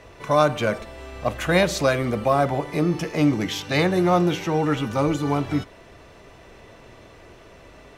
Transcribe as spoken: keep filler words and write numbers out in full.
project of translating the Bible into English, standing on the shoulders of those that went before.